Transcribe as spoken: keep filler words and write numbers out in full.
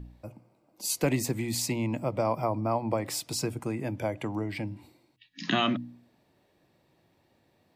studies have you seen about how mountain bikes specifically impact erosion? Um,